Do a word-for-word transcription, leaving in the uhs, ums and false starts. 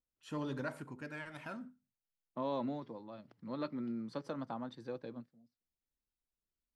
شغل جرافيك وكده يعني حلو. اه موت والله، نقول لك من مسلسل ما اتعملش ازاي تقريبا في مصر.